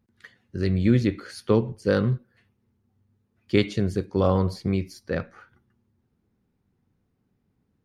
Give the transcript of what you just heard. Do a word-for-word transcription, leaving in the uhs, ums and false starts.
The music stopped then, catching the clown's mid-step.